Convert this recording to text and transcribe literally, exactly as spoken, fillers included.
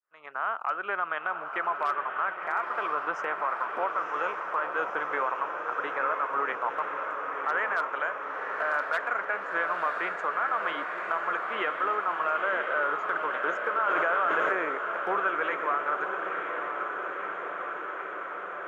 சொன்னீங்கன்னா அதில் நம்ம என்ன முக்கியமாக பார்க்கணும்னா கேபிட்டல் வந்து சேஃபாக இருக்கணும். டோட்டல் முதல் குறைந்து திரும்பி வரணும் அப்படிங்கிறத நம்மளுடைய நோக்கம். அதே நேரத்தில் பெட்டர் ரிட்டர்ன்ஸ் வேணும் அப்படின்னு சொன்னால் நம்ம நம்மளுக்கு எவ்வளவு நம்மளால் ரிஸ்க் எடுக்க முடியும். ரிஸ்க்குன்னா அதுக்காக வந்துட்டு கூடுதல் விலைக்கு வாங்குறதுக்கு